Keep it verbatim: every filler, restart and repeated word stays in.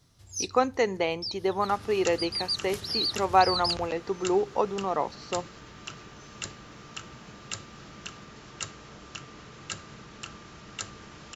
I contendenti devono aprire dei cassetti, trovare un amuleto blu od uno rosso.